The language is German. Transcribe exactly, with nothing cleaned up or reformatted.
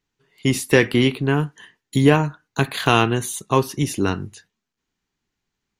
hieß der Gegner Ia Akranes aus Island.